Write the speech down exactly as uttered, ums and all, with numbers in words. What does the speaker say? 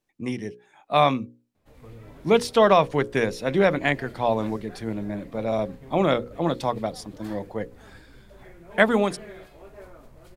needed. Um, let's start off with this. I do have an anchor call and we'll get to in a minute, but uh, I want to I want to talk about something real quick. Everyone's